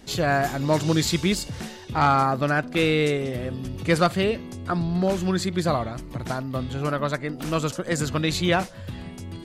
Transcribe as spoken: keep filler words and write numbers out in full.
en molts municipis, eh, donat que, que es va fer en molts municipis alhora. Per tant, doncs, és una cosa que no es, es desconeixia